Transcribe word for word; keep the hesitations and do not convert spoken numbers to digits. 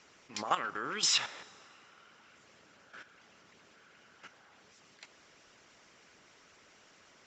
monitors.